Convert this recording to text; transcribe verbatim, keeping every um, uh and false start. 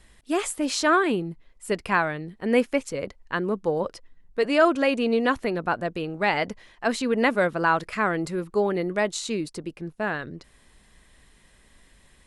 Yes, they shine, said Karen, and they fitted, and were bought. But the old lady knew nothing about their being red, else she would never have allowed Karen to have gone in red shoes to be confirmed.